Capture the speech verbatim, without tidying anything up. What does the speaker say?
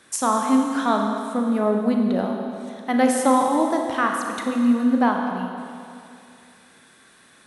saw him come from your window, and I saw all that passed between you in the balcony.